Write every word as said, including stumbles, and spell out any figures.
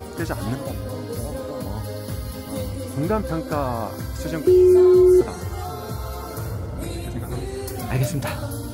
되지 않는 겁니다. 중간평가 수준까지 알겠습니다.